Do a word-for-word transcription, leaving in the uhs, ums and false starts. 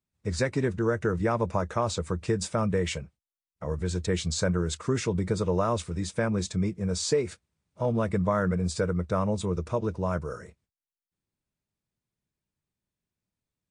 Executive Director of Yavapai Casa for Kids Foundation. Our visitation center is crucial because it allows for these families to meet in a safe, home-like environment instead of McDonald's or the public library.